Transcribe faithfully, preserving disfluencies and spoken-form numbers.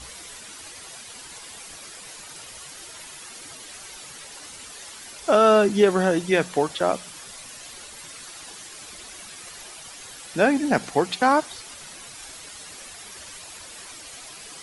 Uh, you ever had you have pork chop? No, you didn't have pork chops?